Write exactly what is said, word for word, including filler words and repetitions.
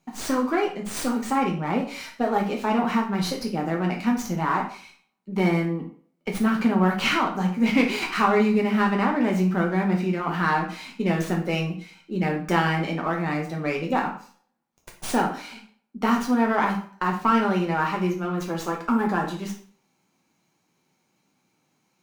That's so great. It's so exciting, right? But like, if I don't have my shit together when it comes to that, then it's not going to work out. Like, how are you going to have an advertising program if you don't have, you know, something, you know, done and organized and ready to go? So that's whenever I, I finally, you know, I have these moments where it's like, oh my God, you just